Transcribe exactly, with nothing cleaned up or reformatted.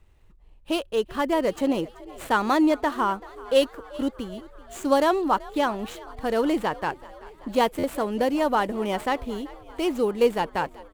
हे एखाद्या रचनेत सामान्यतः एक कृती स्वरम वाक्यांश ठरवले जातात, ज्याचे सौंदर्य वाढवण्यासाठी ते जोडले जातात.